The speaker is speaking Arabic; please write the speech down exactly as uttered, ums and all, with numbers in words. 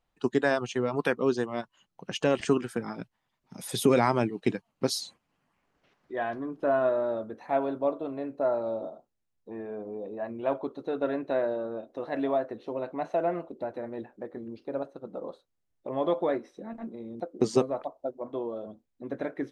وكده مش هيبقى متعب قوي زي ما اشتغل شغل في ع- في سوق العمل وكده بس. يعني انت بتحاول برضو ان انت آه، يعني لو كنت تقدر انت تخلي وقت لشغلك مثلا كنت هتعملها، لكن المشكله بس في الدراسه. فالموضوع كويس يعني انت بالظبط. توزع طاقتك برضو، آه، انت تركز